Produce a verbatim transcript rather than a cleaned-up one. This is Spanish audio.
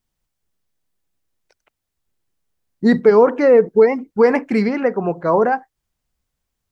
Y peor que pueden, pueden escribirle como que ahora